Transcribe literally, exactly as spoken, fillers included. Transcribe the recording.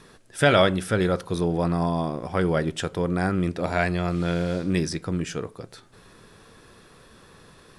Fele annyi feliratkozó van a Hajóágyú csatornán, mint ahányan nézik a műsorokat.